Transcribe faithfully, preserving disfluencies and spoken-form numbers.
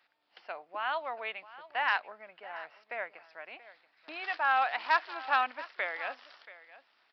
So while we're waiting for that, we're going to get our asparagus ready. We need about a half of a pound of asparagus.